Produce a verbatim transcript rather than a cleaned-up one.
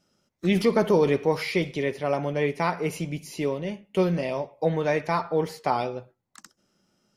Il giocatore può scegliere tra la modalità Esibizione, Torneo o modalità All-Star.